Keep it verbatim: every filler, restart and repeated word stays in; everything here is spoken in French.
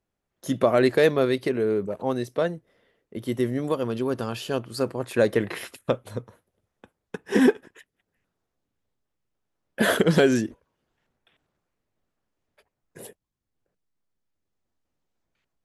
qui parlait quand même avec elle euh, bah, en Espagne et qui était venu me voir et m'a dit ouais t'as un chien tout ça pourquoi tu la calcules pas. Vas-y.